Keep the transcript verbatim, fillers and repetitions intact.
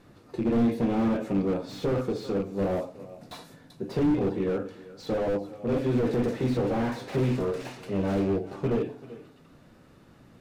to get anything on it from the surface of uh, the table here. So what I do is I take a piece of wax paper and I will put it